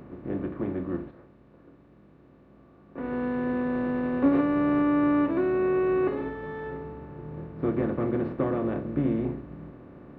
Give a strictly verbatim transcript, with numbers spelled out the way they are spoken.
in between the groups. So again, if I'm going to start on that B,